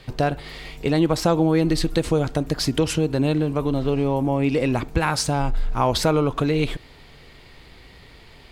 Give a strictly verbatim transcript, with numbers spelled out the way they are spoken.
El año pasado, como bien dice usted, fue bastante exitoso de tener el vacunatorio móvil en las plazas, a usarlo en los colegios.